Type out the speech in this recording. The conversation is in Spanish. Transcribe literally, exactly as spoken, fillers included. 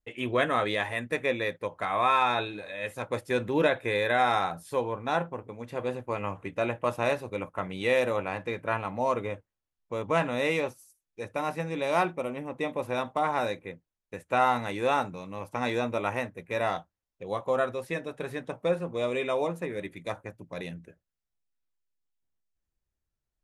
Y bueno, había gente que le tocaba l- esa cuestión dura que era sobornar, porque muchas veces pues en los hospitales pasa eso, que los camilleros, la gente que trae en la morgue, pues bueno, ellos están haciendo ilegal, pero al mismo tiempo se dan paja de que te están ayudando, no están ayudando a la gente, que era, te voy a cobrar doscientos trescientos pesos, voy a abrir la bolsa y verificas que es tu pariente.